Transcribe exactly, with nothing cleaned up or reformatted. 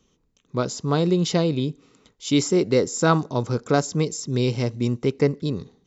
but smiling shyly, she said that some of her classmates may have been taken in.